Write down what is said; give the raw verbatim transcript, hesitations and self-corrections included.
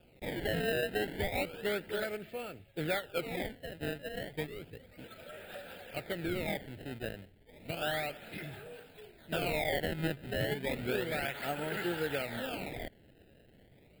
They're, they're having fun. Is that okay? I'll come to your office then. Uh, no, relax. I won't do the government.